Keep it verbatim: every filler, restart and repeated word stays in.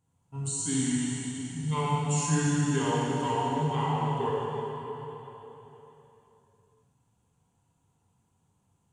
暗示暗處有狗咬腳。